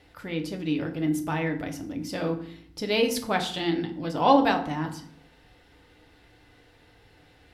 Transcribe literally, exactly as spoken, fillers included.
creativity or get inspired by something. So today's question was all about that.